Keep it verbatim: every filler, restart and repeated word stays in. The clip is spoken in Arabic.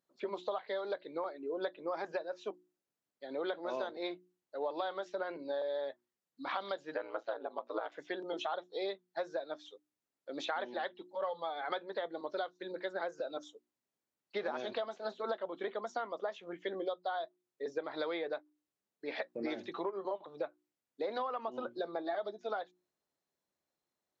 في مصطلح كده يقول لك ان هو يقول لك ان هو هزق نفسه، يعني يقول لك مثلا أوه. ايه والله مثلا محمد زيدان مثلا لما طلع في فيلم مش عارف ايه هزق نفسه، مش عارف لعيبه الكوره وعماد متعب لما طلع في فيلم كذا هزق نفسه كده. عشان كده مثلا الناس تقول لك ابو تريكه مثلا ما طلعش في الفيلم اللي هو بتاع الزمهلاويه ده، بيح... بيفتكروا له الموقف ده، لان هو لما طلع لما اللعيبه دي طلعت